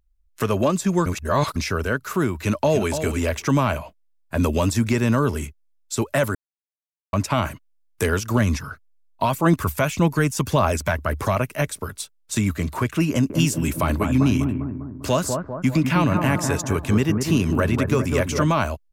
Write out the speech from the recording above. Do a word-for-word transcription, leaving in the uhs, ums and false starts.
For the ones who work, ensure their crew can always go the extra mile. And the ones who get in early, so everyone on time. There's Grainger, offering professional-grade supplies backed by product experts, so you can quickly and easily find what you need. Plus, you can count on access to a committed team ready to go the extra mile